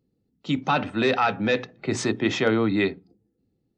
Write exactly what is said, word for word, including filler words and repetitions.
qui pas vle admettre que c'est péché yo yé.